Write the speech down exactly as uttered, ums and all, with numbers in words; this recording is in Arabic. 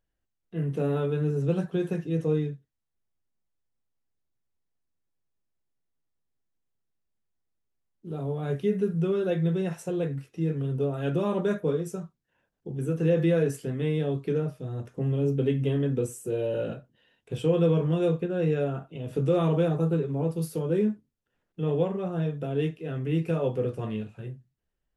انت بالنسبة لك كليتك ايه طيب؟ لا هو اكيد الدول الاجنبية احسن لك بكتير من الدول، يعني الدول العربية كويسة، وبالذات اللي هي بيئة إسلامية وكده فهتكون مناسبة ليك جامد. بس آه، كشغل برمجة وكده هي يعني في الدول العربية أعتقد الإمارات والسعودية. لو بره هيبقى عليك أمريكا أو بريطانيا الحقيقة.